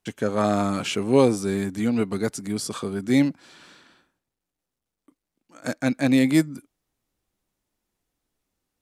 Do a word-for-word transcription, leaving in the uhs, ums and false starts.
שקרה השבוע, זה דיון בבג"ץ גיוס החרדים. אני, אני אגיד,